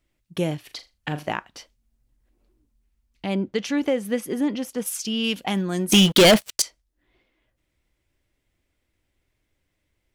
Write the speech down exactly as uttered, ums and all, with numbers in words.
gift of that. And the truth is, this isn't just a Steve and Lindsay gift.